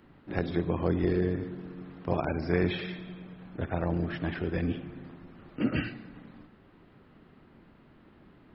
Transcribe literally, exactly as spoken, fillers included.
تجربه های با ارزش و فراموش نشدنی.